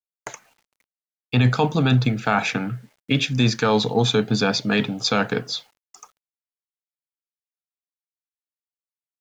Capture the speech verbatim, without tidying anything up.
In a complementing fashion, each of these girls also possess maiden circuits.